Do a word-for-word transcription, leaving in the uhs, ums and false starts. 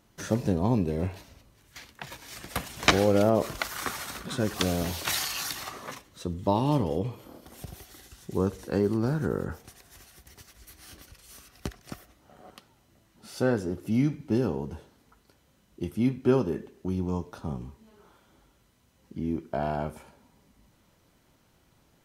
Something on there. Pull it out. Looks like a, it's a bottle with a letter. It says, if you build, if you build it, we will come. You have